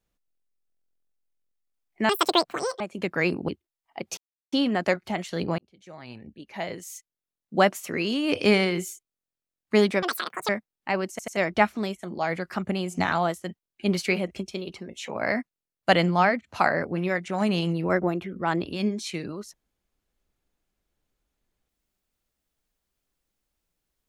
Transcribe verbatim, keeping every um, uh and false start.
And that's such a great point. I think a great a team that they're potentially going to join, because Web three is really driven by culture. I would say there are definitely some larger companies now as the industry has continued to mature. But in large part, when you're joining, you are going to run into